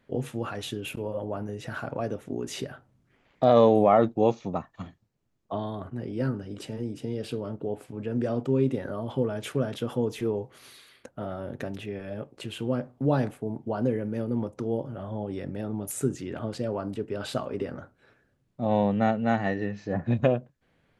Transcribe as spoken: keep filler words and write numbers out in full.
国服还是说玩的一些海外的服务器啊？呃，玩国服吧。哦，那一样的，以前以前也是玩国服，人比较多一点，然后后来出来之后就，呃，感觉就是外外服玩的人没有那么多，然后也没有那么刺激，然后现在玩的就比较少一点了。哦，那那还真是。